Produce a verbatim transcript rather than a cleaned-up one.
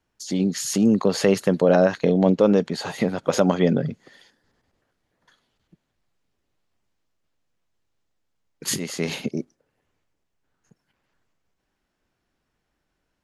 cin- cinco o seis temporadas, que un montón de episodios nos pasamos viendo ahí. Sí, sí.